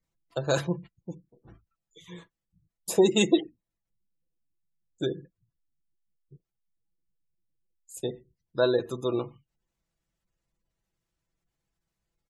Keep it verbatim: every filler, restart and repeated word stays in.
Ajá. Sí, sí, sí. Dale, tu turno.